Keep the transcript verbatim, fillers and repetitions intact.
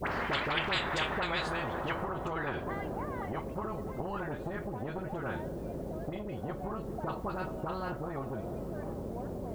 ఎప్పుడు చూడలేదు. ఎప్పుడు బోలెడు సేపు ఎదురు చూడాలి. దీన్ని ఎప్పుడు తప్పగా చల్లారిపోయి ఉంటుంది.